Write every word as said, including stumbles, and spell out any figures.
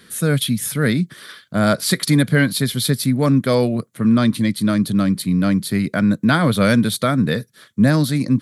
thirty-three, uh, sixteen appearances for City, one goal from nineteen eighty-nine to nineteen ninety. And now, as I understand it, Nelsy and